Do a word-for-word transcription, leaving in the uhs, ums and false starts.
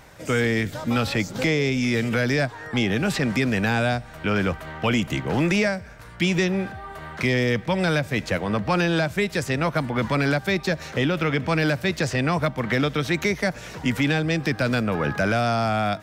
no sé qué, y en realidad, mire, no se entiende nada lo de los políticos. Un día piden que pongan la fecha. Cuando ponen la fecha se enojan porque ponen la fecha, el otro que pone la fecha se enoja porque el otro se queja y finalmente están dando vuelta. La...